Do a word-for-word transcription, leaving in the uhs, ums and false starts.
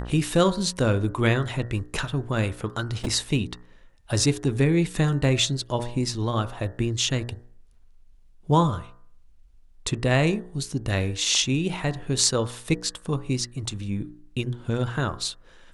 He felt as though the ground had been cut away from under his feet, as if the very foundations of his life had been shaken. Why? Today was the day she had herself fixed for his interview in her house,